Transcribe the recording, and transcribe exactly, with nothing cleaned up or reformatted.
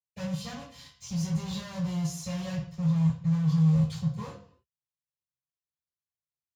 Une ferme qui faisait déjà des céréales pour euh, leur euh, troupeau.